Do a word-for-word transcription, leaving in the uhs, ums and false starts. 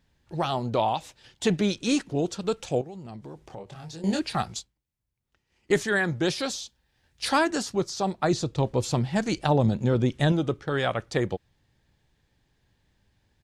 round off, to be equal to the total number of protons and neutrons. If you're ambitious, try this with some isotope of some heavy element near the end of the periodic table.